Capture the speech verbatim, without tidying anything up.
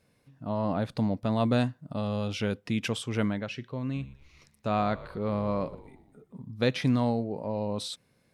uh, aj v tom OpenLabe, uh, že tí, čo sú že mega šikovní, tak uh, väčšinou uh,